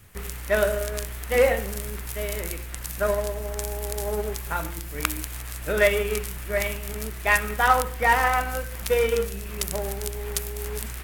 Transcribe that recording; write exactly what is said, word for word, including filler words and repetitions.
Instead, though come free, lay drink and thou shalt be whole.